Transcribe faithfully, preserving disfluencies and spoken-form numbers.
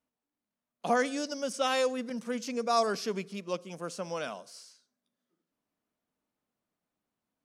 Are you the Messiah we've been preaching about, or should we keep looking for someone else?